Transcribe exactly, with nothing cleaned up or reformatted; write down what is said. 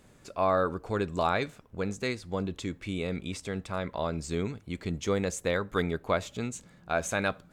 are recorded live Wednesdays, one to two p.m. Eastern Time on Zoom. You can join us there, bring your questions, uh, sign up